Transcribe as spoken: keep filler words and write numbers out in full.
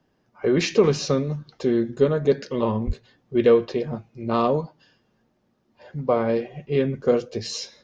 I wish to listen to Gonna Get Along Without Ya Now by Ian Curtis